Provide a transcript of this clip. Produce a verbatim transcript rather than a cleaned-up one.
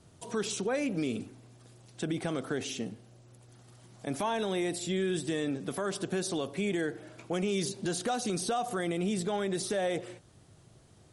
persuade me to become a Christian. And finally, it's used in the first epistle of Peter when he's discussing suffering, and he's going to say,